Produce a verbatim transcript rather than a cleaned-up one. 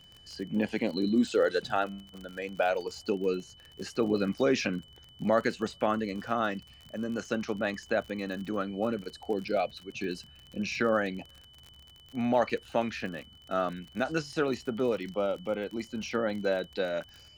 significantly looser at a time when the main battle is still was is still with inflation, markets responding in kind, and then the central bank stepping in and doing one of its core jobs, which is ensuring market functioning, um, not necessarily stability, but but at least ensuring that uh,